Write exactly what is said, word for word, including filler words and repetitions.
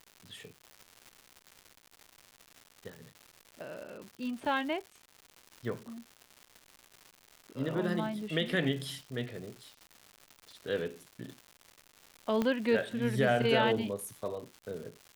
Düşün. Yani. Ee, internet. Yok. Yine böyle Online hani düşün. mekanik, mekanik. İşte evet bir Alır götürür bizi yerde yani. olması falan. Evet.